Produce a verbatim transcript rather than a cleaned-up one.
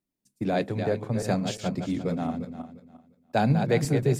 die Leitung der Konzernstrategie übernahm. Dann wechselte